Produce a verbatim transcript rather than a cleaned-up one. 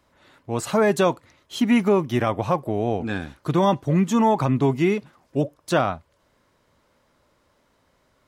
뭐 사회적 희비극이라고 하고 네. 그동안 봉준호 감독이 옥자